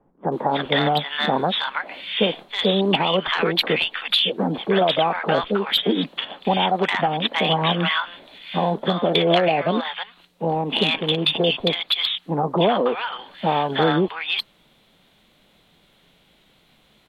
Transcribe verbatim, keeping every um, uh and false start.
sometimes, sometimes in the, in the summer. summer. The steam Howard Creek, Creek which it runs through our golf courses, went out of its banks around oh, ten thirty or eleven, and continued to just, you know, grow. Um, we're used